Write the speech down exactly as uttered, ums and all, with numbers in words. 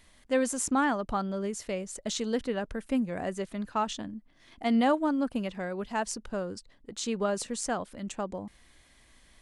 There was a smile upon Lily's face as she lifted up her finger as if in caution, and no one looking at her would have supposed that she was herself in trouble.